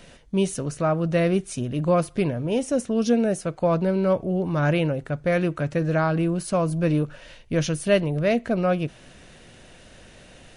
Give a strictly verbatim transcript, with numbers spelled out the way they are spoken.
Misa u slavu Devici ili Gospina misa služena je svakodnevno u Marijinoj kapeli u katedrali u Salisburyu. Još od srednjeg veka mnogi